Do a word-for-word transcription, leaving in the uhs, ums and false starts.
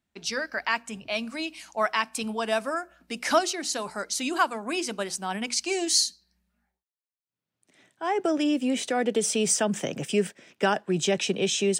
a jerk or acting angry or acting whatever because you're so hurt. So you have a reason, but it's not an excuse. I believe you started to see something. If you've got rejection issues,